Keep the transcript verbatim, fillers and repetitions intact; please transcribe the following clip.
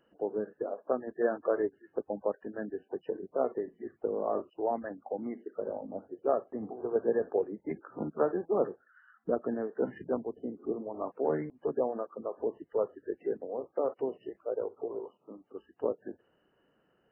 povestea asta. Media în care există compartiment de specialitate, există alți oameni, comisii care au analizat din punct de vedere politic, într-adevăr. Dacă ne uităm și dăm puțin filmul înapoi, întotdeauna când au fost situații de genul ăsta, toți cei care au fost într-o situație